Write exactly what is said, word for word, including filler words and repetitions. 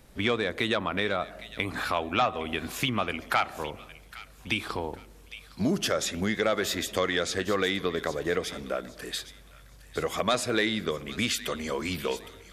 vio de aquella manera enjaulado y encima del carro, dijo: muchas y muy graves historias he yo leído de caballeros andantes, pero jamás he leído, ni visto, ni oído